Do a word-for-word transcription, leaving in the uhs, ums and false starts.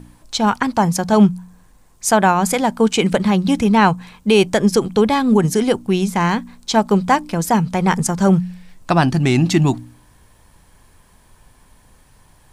cho an toàn giao thông. Sau đó sẽ là câu chuyện vận hành như thế nào để tận dụng tối đa nguồn dữ liệu quý giá cho công tác kéo giảm tai nạn giao thông. Các bạn thân mến, chuyên mục